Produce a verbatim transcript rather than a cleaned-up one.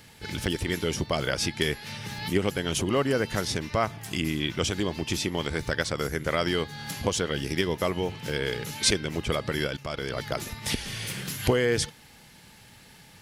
el fallecimiento de su padre. Así que Dios lo tenga en su gloria, descanse en paz, y lo sentimos muchísimo desde esta casa, desde Gente Radio. José Reyes y Diego Calvo eh, sienten mucho la pérdida del padre del alcalde. Pues